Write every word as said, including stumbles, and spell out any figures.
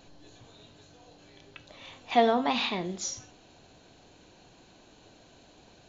Hello my hands.